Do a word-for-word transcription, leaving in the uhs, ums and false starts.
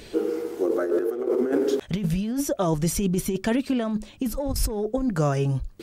or by development. Reviews of the C B C curriculum is also ongoing.